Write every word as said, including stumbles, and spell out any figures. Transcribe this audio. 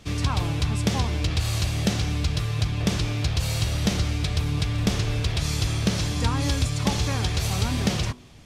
Tower has fallen. Dire's top barracks are under attack.